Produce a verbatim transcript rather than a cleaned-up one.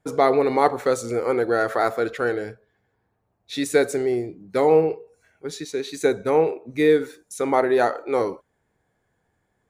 by one of my professors in undergrad for athletic training. She said to me, don't, what she said? She said, don't give somebody the, no,